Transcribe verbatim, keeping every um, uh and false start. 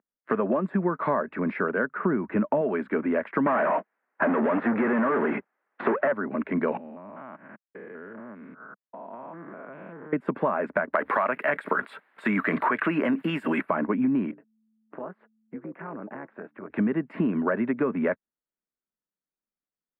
For the ones who work hard to ensure their crew can always go the extra mile, and the ones who get in early so everyone can go home. It's supplies backed by product experts, so you can quickly and easily find what you need. Plus, you can count on access to a committed team ready to go the extra